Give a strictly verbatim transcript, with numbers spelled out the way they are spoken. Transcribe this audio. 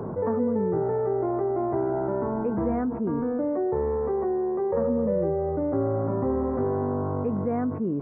harmonie, exam piece, harmonie, exam piece.